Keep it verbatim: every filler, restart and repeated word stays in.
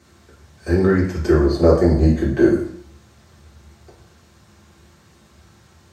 angry that there was nothing he could do.